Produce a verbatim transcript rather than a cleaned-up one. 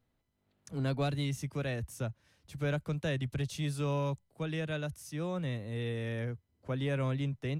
una guardia di sicurezza. Ci puoi raccontare di preciso qual era l'azione e quali erano gli intenti